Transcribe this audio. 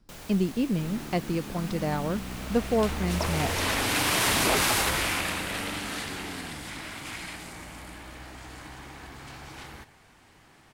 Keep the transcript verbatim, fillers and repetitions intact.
In the evening, at the appointed hour, the four friends met.